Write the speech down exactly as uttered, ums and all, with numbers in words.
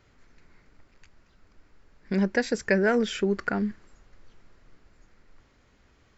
наташа сказала шутка